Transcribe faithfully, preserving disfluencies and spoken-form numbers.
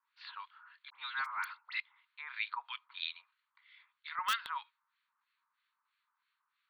il mio narrante Enrico Bottini. Il romanzo